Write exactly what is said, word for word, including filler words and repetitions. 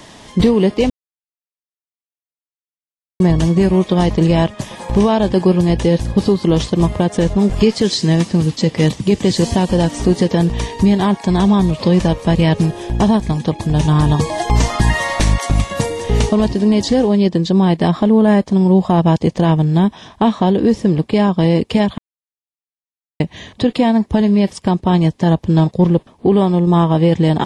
Döwlet meňden zerurty gaýdylýar. Bu barada görüňe ders hususlaşdyrmak prosesynyň geçirişine öňüňizi çeker. Gepleşik Pragadak studiýadan men Altyn Amanurty ýazap barýaryn azatlyň turkumlaryna alyň. Hormatly dinleýijiler, on ýedinji maýda Ahal welaýatynyň Ruhabad etrawyna ahal ösümlik ýagy kär Türkiýanyň Polymex kompaniýasy tarapyndan gurulyp ulanylmaga berilen